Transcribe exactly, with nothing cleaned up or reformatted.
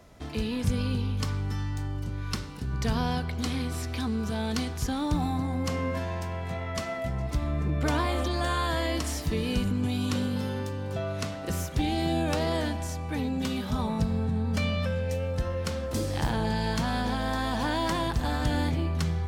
Easy, darkness comes on its own. Bright lights feed me, the spirits bring me home. I,